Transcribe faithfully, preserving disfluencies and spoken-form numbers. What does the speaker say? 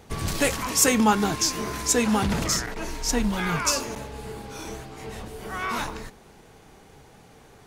Hey, save my nuts. Save my nuts. Save my nuts.